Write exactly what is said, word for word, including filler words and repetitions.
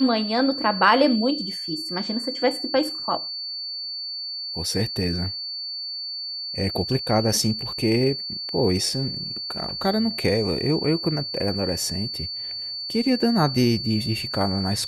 manhã no trabalho é muito difícil. Imagina se eu tivesse que ir para a escola. Com certeza. É complicado assim porque, pô, isso o ca- o cara não quer. Eu, eu quando era adolescente, queria danado de, de, de ficar na